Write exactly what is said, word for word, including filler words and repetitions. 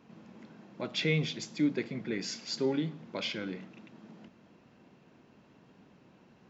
But change is still taking place, slowly but surely.